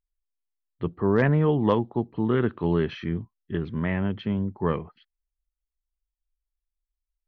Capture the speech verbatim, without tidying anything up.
The perennial local political issue is managing growth.